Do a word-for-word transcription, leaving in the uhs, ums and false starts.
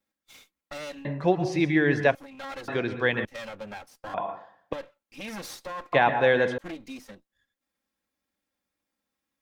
And Colton Sevier is definitely not as good as Brandon Tanev in that spot. But he's a stopgap there that's pretty decent.